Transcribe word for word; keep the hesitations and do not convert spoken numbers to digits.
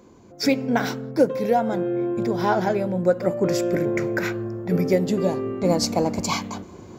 fitnah, kegeraman, itu hal-hal yang membuat Roh Kudus berduka. Demikian juga dengan segala kejahatan.